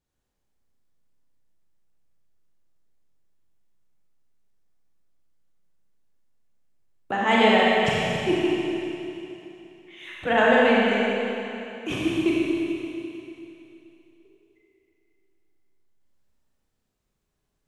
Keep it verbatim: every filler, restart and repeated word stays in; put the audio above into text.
Vas a llorar, probablemente.